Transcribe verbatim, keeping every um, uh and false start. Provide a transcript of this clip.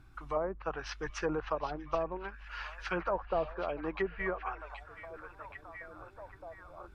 weitere spezielle Vereinbarungen fällt auch dafür eine Gebühr an.